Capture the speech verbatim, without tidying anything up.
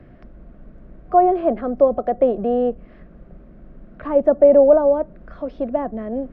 ก็ยังเห็นทำตัวปกติดีใครจะไปรู้เราว่าเขาคิดแบบนั้น